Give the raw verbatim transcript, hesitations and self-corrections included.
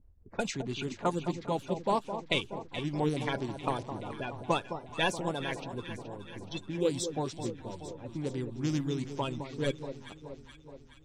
country this year to cover Big twelve football, hey, I'd be more than happy to talk to you about that. But that's the one I'm actually looking forward to. Just B Y U Sports Big twelve. So I think that'd be a really, really fun trip.